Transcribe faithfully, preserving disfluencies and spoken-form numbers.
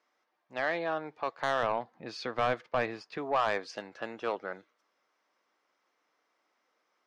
Narayan Pokharel is survived by his two wives and ten children.